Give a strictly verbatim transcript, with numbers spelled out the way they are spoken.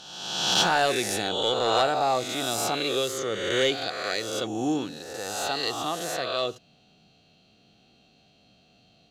child example, but what about, you know, somebody goes through a breakup, right? It's a wound. Some, it's not just like, oh,